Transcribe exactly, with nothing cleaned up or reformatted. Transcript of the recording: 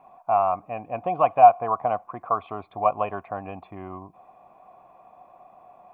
Um, and, and things like that, they were kind of precursors to what later turned into